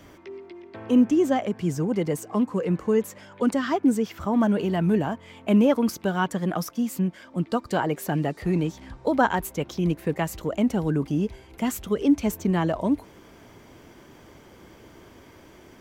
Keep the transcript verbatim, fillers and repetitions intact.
In dieser Episode des Onko-Impuls unterhalten sich Frau Manuela Müller, Ernährungsberaterin aus Gießen, und Doktor Alexander König, Oberarzt der Klinik für Gastroenterologie, gastrointestinale Onko